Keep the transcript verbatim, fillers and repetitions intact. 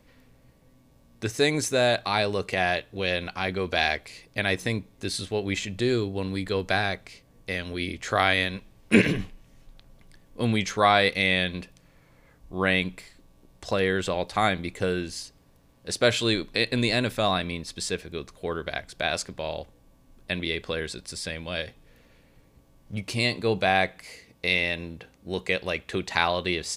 The things that I look at when I go back, and I think this is what we should do when we go back and we try and when we try and rank players all time, because especially in the N F L, I mean specifically with quarterbacks, basketball, N B A players, it's the same way. You can't go back and look at like totality of